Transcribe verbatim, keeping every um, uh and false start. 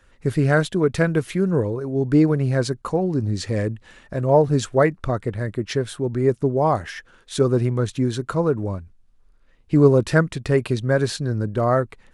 If he has to attend a funeral, it will be when he has a cold in his head, and all his white pocket handkerchiefs will be at the wash, so that he must use a colored one. He will attempt to take his medicine in the dark,